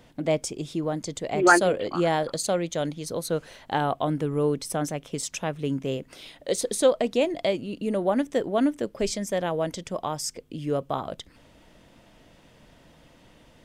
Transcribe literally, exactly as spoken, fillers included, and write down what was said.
that he wanted to add. So, yeah, sorry, John, he's also uh, on the road. Sounds like he's traveling there. So, so again, uh, you, you know, one of the one of the questions that I wanted to ask you about